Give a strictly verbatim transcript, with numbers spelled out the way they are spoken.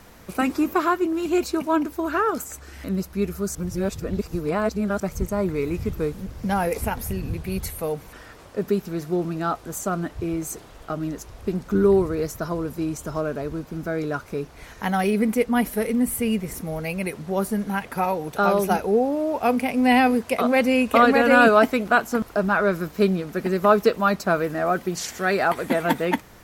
Thank you for having me here to your wonderful house in this beautiful we actually not better day really, could we? No, it's absolutely beautiful. Ibiza is warming up, the sun is, I mean, it's been glorious the whole of the Easter holiday. We've been very lucky. And I even dipped my foot in the sea this morning and it wasn't that cold. Oh, I was like, oh, I'm getting there, we're getting uh, ready, getting I don't ready. know, I think that's a, a matter of opinion, because if I dipped my toe in there, I'd be straight out again, I think.